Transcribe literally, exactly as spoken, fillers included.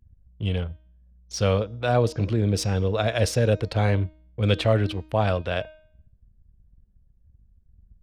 you know. So that was completely mishandled. I, I said at the time when the charges were filed that